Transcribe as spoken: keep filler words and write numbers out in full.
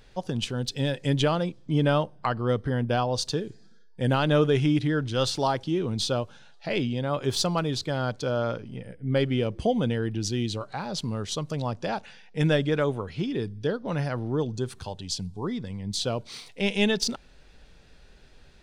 health insurance. And, and Johnny, you know, I grew up here in Dallas too, and I know the heat here just like you. And so, hey, you know, if somebody's got uh, maybe a pulmonary disease or asthma or something like that, and they get overheated, they're going to have real difficulties in breathing. And so, and, and it's not